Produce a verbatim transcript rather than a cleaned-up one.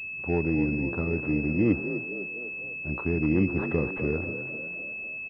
supporting and encouraging the youth and creating infrastructure